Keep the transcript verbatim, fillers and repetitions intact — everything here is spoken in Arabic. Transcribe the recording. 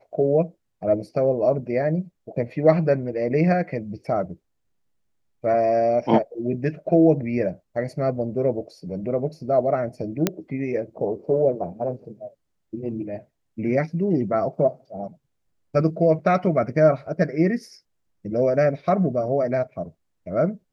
قوة على مستوى الأرض يعني، وكان في واحدة من الآلهة كانت بتساعده. ف... ف... اه. واديته قوة كبيرة، حاجة اسمها بندورا بوكس. بندورا بوكس ده عبارة عن صندوق فيه قوة العالم كلها، اللي اللي ياخده يبقى أقوى واحد في العالم. خد القوة بتاعته، وبعد كده راح قتل إيريس اللي هو إله الحرب، وبقى هو إله الحرب. تمام.